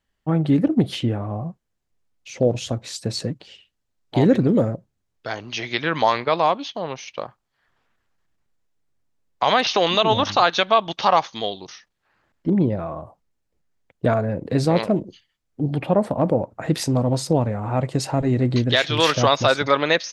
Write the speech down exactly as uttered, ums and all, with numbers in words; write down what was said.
An gelir mi ki ya? Sorsak istesek. Gelir Abi değil mi? bence gelir, mangal abi sonuçta. Ama işte onlar Değil mi olursa ya? acaba bu taraf mı olur? Değil mi ya? Yani e Hı. zaten bu tarafa abi hepsinin arabası var ya. Herkes her yere gelir Gerçi şimdi doğru, şey şu an yapmasın. saydıklarımın hepsi